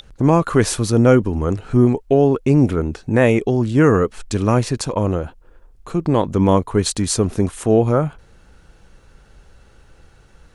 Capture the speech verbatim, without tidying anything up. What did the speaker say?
The Marquis was a nobleman whom all England, nay, all Europe, delighted to honour. Could not the Marquis do something for her?